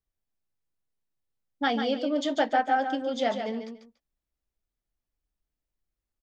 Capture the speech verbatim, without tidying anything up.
हाँ, ये तो मुझे पता था कि वो जेवलिन